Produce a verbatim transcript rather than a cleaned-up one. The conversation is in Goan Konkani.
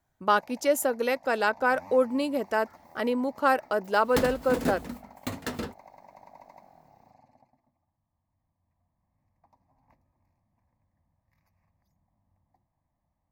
बाकीचे सगले कलाकार ओडणी घेतात आनी मुखार अदला बदल करतात.